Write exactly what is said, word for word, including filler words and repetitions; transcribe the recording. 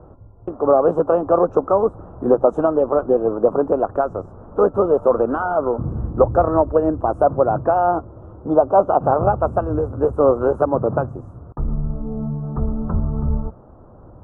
Como a veces traen carros chocados y lo estacionan de, de, de frente de las casas. Todo esto es desordenado, los carros no pueden pasar por acá. Mira, acá hasta ratas salen de, de, esos, de esas mototaxis.